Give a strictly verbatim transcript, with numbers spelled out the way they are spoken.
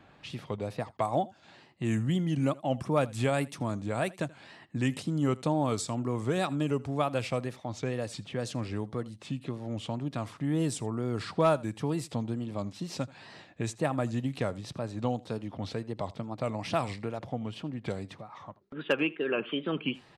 chiffre d'affaires par an et huit mille emplois directs ou indirects. Les clignotants semblent au vert, mais le pouvoir d'achat des Français et la situation géopolitique vont sans doute influer sur le choix des touristes en deux mille vingt-six. Esther Maïeluca, vice-présidente du conseil départemental en charge de la promotion du territoire. Vous savez que la saison qui